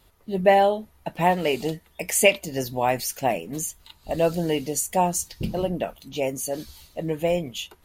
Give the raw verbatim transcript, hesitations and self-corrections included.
Lebel apparently accepted his wife's claims and openly discussed killing Doctor Jensen in revenge.